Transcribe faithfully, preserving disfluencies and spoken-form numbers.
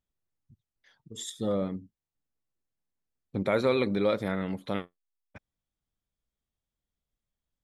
بص، آه، كنت عايز اقول لك دلوقتي يعني انا مقتنع